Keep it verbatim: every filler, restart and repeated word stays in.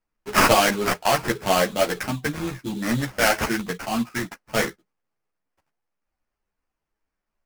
The side was occupied by the company who manufactured the concrete pipe.